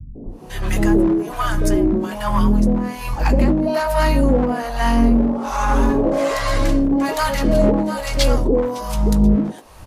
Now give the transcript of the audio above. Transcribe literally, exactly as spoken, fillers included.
Because you want to, but no one waste time. I get the love for you, I like. We know the play, we know the joke.